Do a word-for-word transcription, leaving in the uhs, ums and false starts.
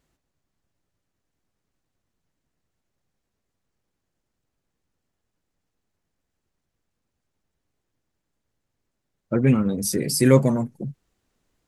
Alvin Nunes, sí, sí lo conozco.